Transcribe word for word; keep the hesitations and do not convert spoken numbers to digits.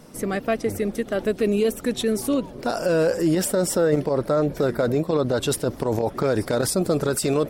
Se mai face simțit atât în est cât și în sud. Da, este însă important ca dincolo de aceste provocări care sunt întreținute